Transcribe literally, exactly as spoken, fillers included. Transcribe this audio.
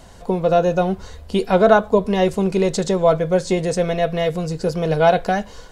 आपको मैं बता देता हूं कि अगर आपको अपने आईफोन के लिए अच्छे अच्छे वॉलपेपर्स चाहिए, जैसे मैंने अपने आईफोन सिक्स एस में लगा रखा है,